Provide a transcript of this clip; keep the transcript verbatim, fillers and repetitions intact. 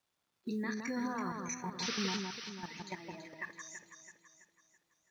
Il marquera un tournant dans la carrière de l'artiste.